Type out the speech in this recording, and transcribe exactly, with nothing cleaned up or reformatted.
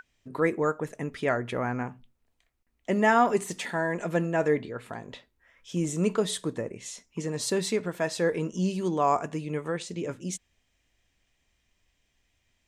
Great work with N P R, Joanna. And now it's the turn of another dear friend. He's Nikos Skouteris. He's an associate professor in E U law at the University of East.